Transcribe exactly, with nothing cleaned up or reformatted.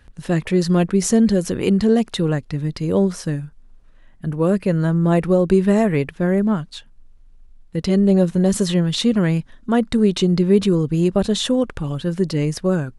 The factories might be centers of intellectual activity also, and work in them might well be varied very much. The tending of the necessary machinery might to each individual be but a short part of the day's work.